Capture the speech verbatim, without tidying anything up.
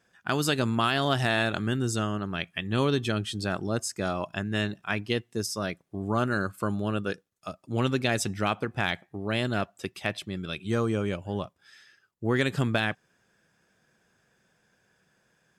I was like a mile ahead. I'm in the zone. I'm like, I know where the junction's at. Let's go. And then I get this like runner from one of the uh, one of the guys had dropped their pack, ran up to catch me and be like, yo, yo, yo, hold up. We're going to come back.